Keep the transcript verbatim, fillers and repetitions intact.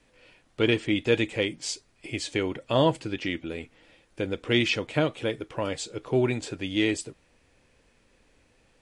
But if he dedicates his field after the Jubilee, then the priest shall calculate the price according to the years that